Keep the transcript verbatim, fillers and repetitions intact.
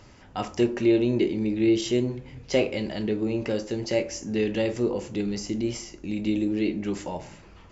after clearing the immigration check and undergoing customs checks the driver of the Mercedes deliberately drove off